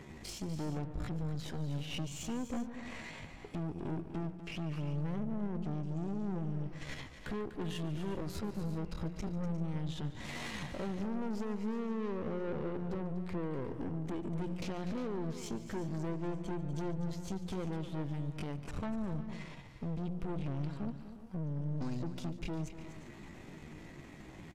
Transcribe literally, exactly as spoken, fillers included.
C'est de la prévention du suicide. Et, et, et puis vraiment, Lily, que je veux aussi dans votre témoignage. Vous nous avez euh, donc euh, dé- déclaré aussi que vous avez été diagnostiqué à l'âge de vingt-quatre ans, bipolaire, euh, oui. Ce qui peut